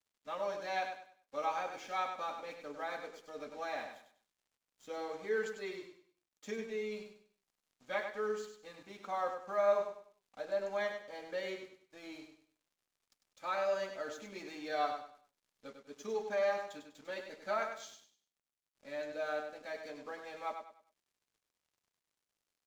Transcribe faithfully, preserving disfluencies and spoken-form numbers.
Not only that, but I'll have the shop bot make the rabbits for the glass. So here's the two D vectors in VCarve Pro. I then went and made the tiling, or excuse me, the uh, the, the tool path to, to make the cuts, and uh, I think I can bring them up